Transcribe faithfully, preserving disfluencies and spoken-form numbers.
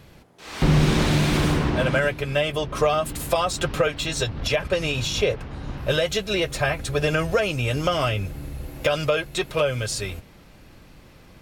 An American naval craft fast approaches a Japanese ship allegedly attacked with an Iranian mine. Gunboat diplomacy.